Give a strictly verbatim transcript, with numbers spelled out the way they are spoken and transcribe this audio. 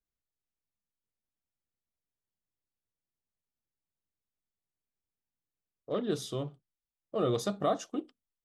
Olha só. O negócio é prático, hein?